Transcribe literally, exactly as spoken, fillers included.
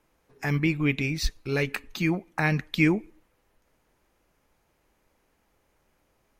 Ambiguities like "q" and "q".